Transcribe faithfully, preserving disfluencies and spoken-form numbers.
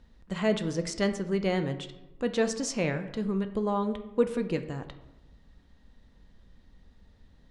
The hedge was extensively damaged, but Justice Hare, to whom it belonged, would forgive that.